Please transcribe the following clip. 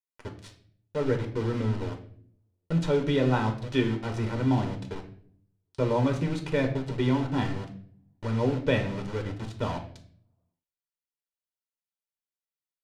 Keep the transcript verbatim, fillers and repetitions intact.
were ready for removal, and Toby allowed to do as he had a mind to, so long as he was careful to be on hand when old Ben was ready to start.